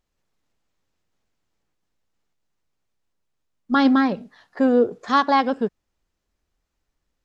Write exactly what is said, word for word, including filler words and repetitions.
ไม่ไม่คือภาคแรกก็คือ